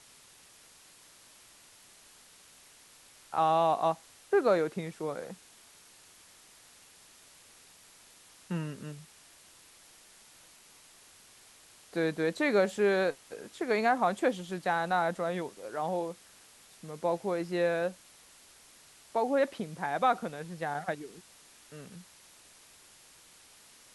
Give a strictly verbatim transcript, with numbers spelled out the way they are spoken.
哦哦，这个有听说诶。嗯嗯，对对，这个是呃这个应该好像确实是加拿大专有的，然后什么包括一些包括一些品牌吧，可能是加拿大有。嗯。